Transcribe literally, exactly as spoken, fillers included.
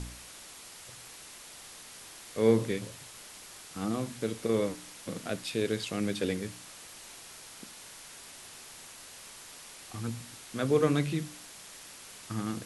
Okay. हाँ फिर तो अच्छे रेस्टोरेंट में चलेंगे। हाँ मैं बोल रहा हूँ ना कि हाँ